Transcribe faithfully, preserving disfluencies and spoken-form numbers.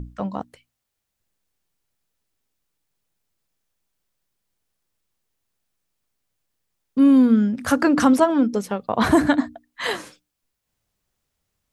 것 같아. 음, 가끔 감상문도 적어.